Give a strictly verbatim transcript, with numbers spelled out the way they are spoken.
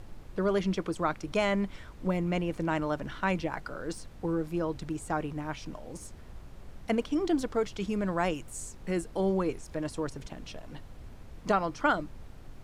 The relationship was rocked again when many of the nine eleven hijackers were revealed to be Saudi nationals. And the kingdom's approach to human rights has always been a source of tension. Donald Trump